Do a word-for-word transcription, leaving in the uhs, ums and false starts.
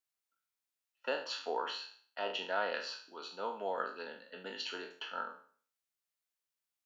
Thenceforth, Agenius was no more than an administrative term.